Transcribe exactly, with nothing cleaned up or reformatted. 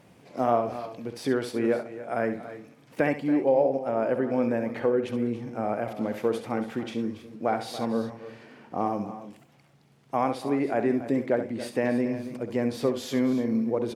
Uh, but seriously, I, I thank you all, uh, everyone that encouraged me uh, after my first time preaching last summer. Um, honestly, I didn't think I'd be standing again so soon in what is